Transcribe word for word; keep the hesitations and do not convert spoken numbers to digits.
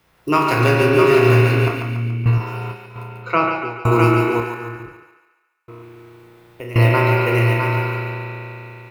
นอกจากเรื่องนี้แล้วนะครับครอบครัวครอบครัวเป็นยังไงบ้างเป็นยังไงบ้าง